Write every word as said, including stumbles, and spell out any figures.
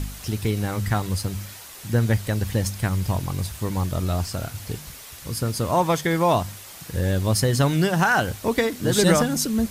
klicka in när de kan och sen den veckan det flest kan tar man och så får de andra lösa det typ. Och sen så, ja ah, var ska vi vara? Eh, vad sägs om nu här? Okej, okay, det blir bra. Det känns som en